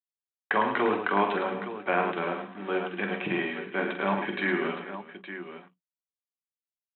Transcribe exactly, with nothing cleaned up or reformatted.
Gongal Gautam Banda lived in a cave at El Kadua.